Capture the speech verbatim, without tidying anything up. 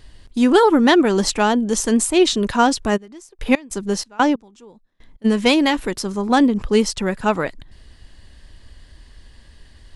You will remember, Lestrade, the sensation caused by the disappearance of this valuable jewel, and the vain efforts of the London police to recover it.